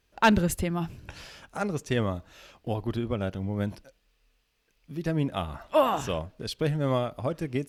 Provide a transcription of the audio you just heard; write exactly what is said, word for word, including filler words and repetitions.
Anderes Thema. Anderes Thema. Oh, gute Überleitung. Moment. Vitamin A. Oh. So, jetzt sprechen wir mal. Heute geht